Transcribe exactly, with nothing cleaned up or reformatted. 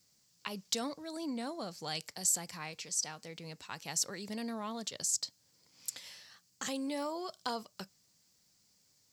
I don't really know of like a psychiatrist out there doing a podcast or even a neurologist. I know of a